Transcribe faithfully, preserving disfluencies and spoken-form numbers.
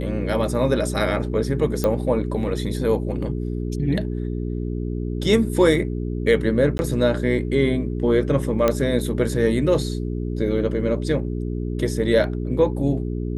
en avanzando de la saga, por decir, porque estamos como, como los inicios de Goku, ¿no? Sí. Ya. ¿Quién fue el primer personaje en poder transformarse en Super Saiyajin dos? Te doy la primera opción, que sería Goku,